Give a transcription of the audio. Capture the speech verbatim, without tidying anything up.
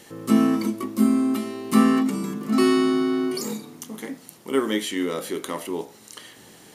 Okay, whatever makes you uh, feel comfortable.